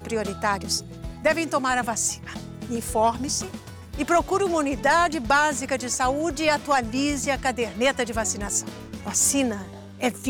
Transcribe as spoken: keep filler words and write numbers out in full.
prioritários devem tomar a vacina. Informe-se e procure uma unidade básica de saúde e atualize a caderneta de vacinação. Vacina é vida.